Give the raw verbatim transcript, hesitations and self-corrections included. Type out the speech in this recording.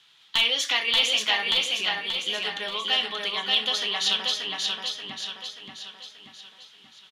Hay dos carriles en cada dirección, lo que provoca embotellamientos en las horas.